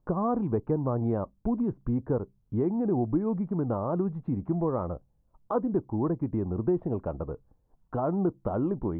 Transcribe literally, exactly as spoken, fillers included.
കാറിൽ വെക്കാൻ വാങ്ങിയ പുതിയ സ്പീക്കർ എങ്ങനെ ഉപയോഗിക്കുമെന്ന് ആലോചിച്ചിരിക്കുമ്പോഴാണ് അതിന്റെ കൂടെ കിട്ടിയ നിർദ്ദേശങ്ങൾ കണ്ടത്. കണ്ണ് തള്ളിപ്പോയി.